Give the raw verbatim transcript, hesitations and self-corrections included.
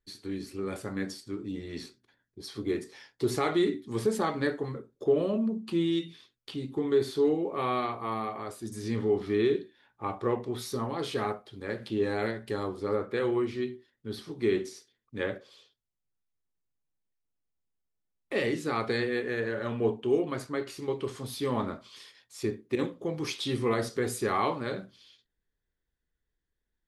dos lançamentos do, isso, dos foguetes. Tu sabe, você sabe, né, como, como que, que começou a, a, a se desenvolver a propulsão a jato, né, que é, que é usada até hoje nos foguetes, né? É, exato, é, é, é é um motor, mas como é que esse motor funciona? Você tem um combustível lá especial, né?